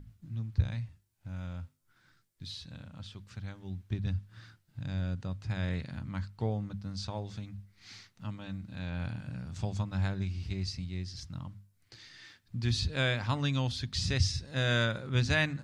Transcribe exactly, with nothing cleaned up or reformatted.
noemt hij. Uh, dus uh, als je ook voor hem wilt bidden, uh, dat hij uh, mag komen met een zalving. Amen. Uh, vol van de Heilige Geest in Jezus' naam. Dus uh, handeling of succes. Uh, we zijn